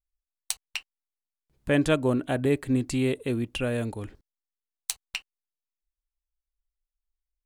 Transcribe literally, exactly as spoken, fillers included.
Pentagon adek nitie ewi triangle.